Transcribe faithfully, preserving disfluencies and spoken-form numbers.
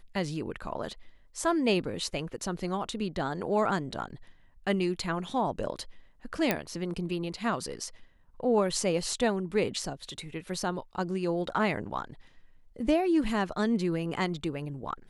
as you would call it, some neighbors think that something ought to be done or undone. A new town hall built, a clearance of inconvenient houses, or, say, a stone bridge substituted for some ugly old iron one. There you have undoing and doing in one.